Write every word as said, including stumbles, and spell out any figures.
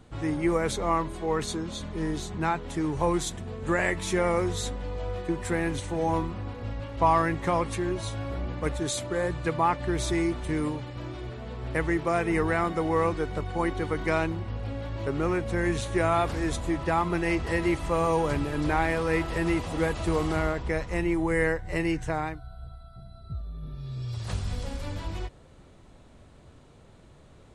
The U S Armed Forces is not to host drag shows, to transform foreign cultures, but to spread democracy to everybody around the world at the point of a gun. The military's job is to dominate any foe and annihilate any threat to America anywhere, anytime.